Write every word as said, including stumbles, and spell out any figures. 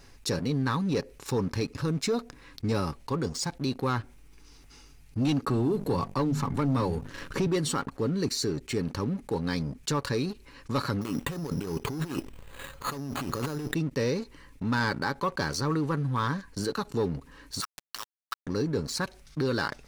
trở nên náo nhiệt, phồn thịnh hơn trước nhờ có đường sắt đi qua. Nghiên cứu của ông Phạm Văn Mầu khi biên soạn cuốn lịch sử truyền thống của ngành cho thấy và khẳng định thêm một điều thú vị. Không chỉ có giao lưu kinh tế mà đã có cả giao lưu văn hóa giữa các vùng do lưới đường sắt đưa lại.